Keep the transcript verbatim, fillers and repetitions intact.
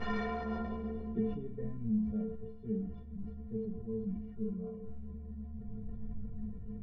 If he abandons that pursuit, it is because it wasn't true love.